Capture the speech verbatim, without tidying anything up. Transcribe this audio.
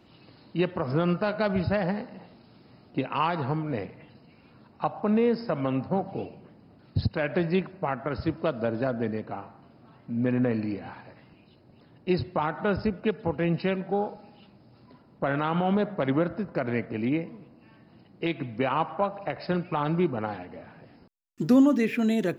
ये प्रसन्नता का विषय है कि आज हमने अपने संबंधों को स्ट्रैटेजिक पार्टनरशिप का दर्जा देने का निर्णय लिया है। इस पार्टनरशिप के पोटेंशियल को परिणामों में परिवर्तित करने के लिए एक व्यापक एक्शन प्लान भी बनाया गया है। दोनों देशों ने